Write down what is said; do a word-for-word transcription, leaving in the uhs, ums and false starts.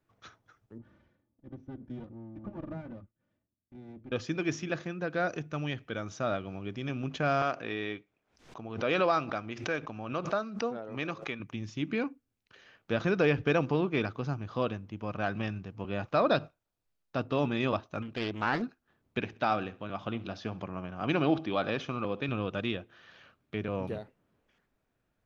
En ese sentido. Es como raro. Eh, pero siento que sí la gente acá está muy esperanzada, como que tiene mucha... eh, como que todavía lo bancan, ¿viste? Como no tanto, Claro. menos que en el principio, pero la gente todavía espera un poco que las cosas mejoren, tipo, realmente, porque hasta ahora está todo medio bastante mal, pero estable, bueno, bajo la inflación por lo menos. A mí no me gusta igual, ¿eh? Yo no lo voté y no lo votaría, pero Ya.